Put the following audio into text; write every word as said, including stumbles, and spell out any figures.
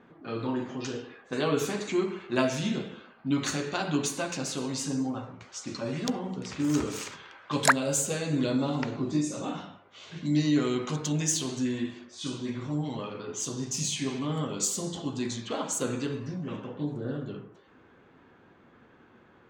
euh, dans les projets. C'est-à-dire le fait que la ville ne crée pas d'obstacle à ce ruissellement-là. Ce qui n'est pas évident, hein, parce que euh, quand on a la Seine ou la Marne à côté, ça va. Mais euh, quand on est sur des, sur des grands, euh, sur des tissus urbains euh, sans trop d'exutoire, ça veut dire double importance derrière de